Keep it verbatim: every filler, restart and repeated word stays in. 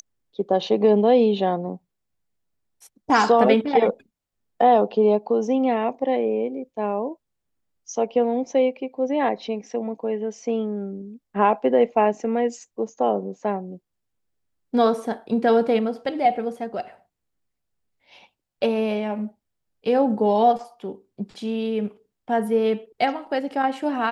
que tá chegando aí já, né? Tá, tá Só bem que eu, perto. é, eu queria cozinhar pra ele e tal, só que eu não sei o que cozinhar. Tinha que ser uma coisa assim, rápida e fácil, mas gostosa, sabe? Nossa, então eu tenho uma super ideia pra você agora. É, eu gosto de fazer. É uma coisa que eu acho